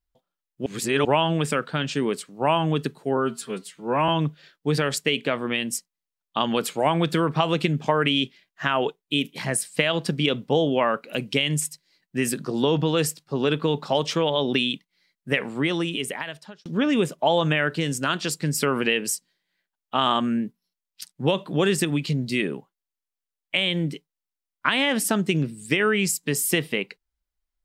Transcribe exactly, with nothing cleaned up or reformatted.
What's wrong with our country? What's wrong with the courts? What's wrong with our state governments? Um, what's wrong with the Republican Party? How it has failed to be a bulwark against this globalist political cultural elite that really is out of touch, really, with all Americans, not just conservatives. Um, what what is it we can do? And I have something very specific